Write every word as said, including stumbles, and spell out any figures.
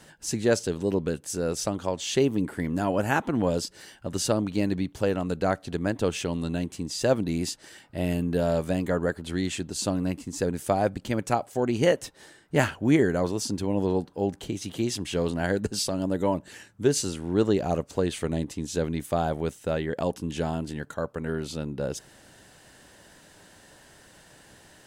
suggestive a little bit. It's a song called Shaving Cream. Now, what happened was uh, the song began to be played on the Doctor Demento show in the nineteen seventies, and uh, Vanguard Records reissued the song in nineteen seventy-five, became a top forty hit. Yeah, weird. I was listening to one of the old, old Casey Kasem shows, and I heard this song on there going, this is really out of place for nineteen seventy-five with uh, your Elton Johns and your Carpenters and... Uh,